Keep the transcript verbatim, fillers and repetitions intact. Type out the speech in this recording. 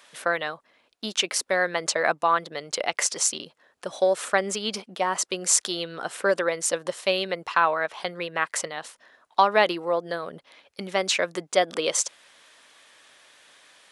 Inferno, each experimenter a bondman to ecstasy, the whole frenzied, gasping scheme a furtherance of the fame and power of Henry Maxineff, already world-known, inventor of the deadliest